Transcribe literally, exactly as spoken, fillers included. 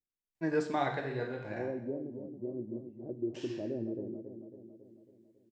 دي اسمعها كده جربها اه يعني. جامد جامد، مفيش حد يختلف عليها مرة.